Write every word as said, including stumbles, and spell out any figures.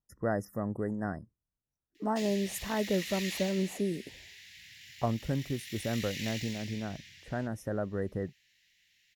Bryce from grade nine. My name is Tiger from seven C. On twentieth December nineteen ninety-nine, China celebrated